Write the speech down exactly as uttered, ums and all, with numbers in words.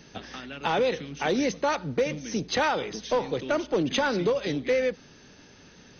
A ver, ahí está Betsy Chávez. Ojo, están ponchando en T V